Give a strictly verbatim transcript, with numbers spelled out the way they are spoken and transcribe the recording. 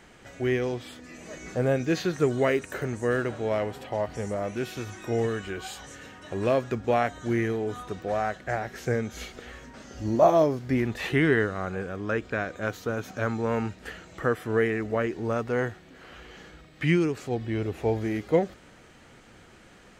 wheels. And then this is the white convertible I was talking about. This is gorgeous. I love the black wheels, the black accents. Love the interior on it. I like that S S emblem, perforated white leather. Beautiful, beautiful vehicle.